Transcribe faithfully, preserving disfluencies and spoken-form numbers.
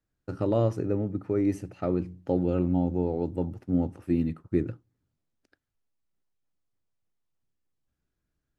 خلاص إذا مو بكويس تحاول تطور الموضوع وتضبط موظفينك وكذا.